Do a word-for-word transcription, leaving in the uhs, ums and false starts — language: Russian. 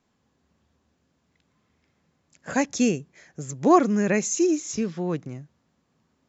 хоккей сборная россии сегодня